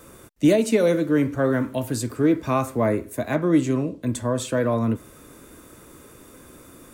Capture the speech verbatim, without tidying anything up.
The A T O Evergreen program offers a career pathway for Aboriginal and Torres Strait Islander